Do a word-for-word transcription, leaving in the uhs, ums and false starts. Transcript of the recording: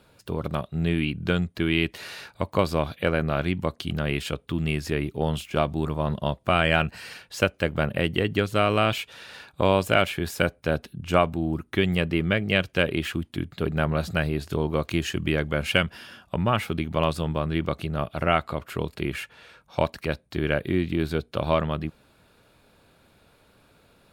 torna női döntőjét. A kazah Elena Rybakina és a tunéziai Ons Jabeur van a pályán. Szettekben egy-egy az állás. Az első szettet Jabeur könnyedén megnyerte, és úgy tűnt, hogy nem lesz nehéz dolga a későbbiekben sem. A másodikban azonban Rybakina rákapcsolt, és hat kettőre ő győzött, a harmadik